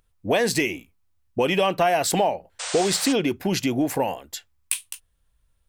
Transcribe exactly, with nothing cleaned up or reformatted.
Wednesday, body don tire small, but we still dey push dey go front.